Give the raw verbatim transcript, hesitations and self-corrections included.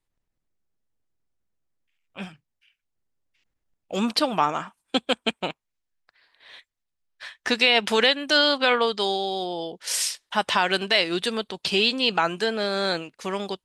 응. 엄청 많아. 그게 브랜드별로도 다 다른데 요즘은 또 개인이 만드는 그런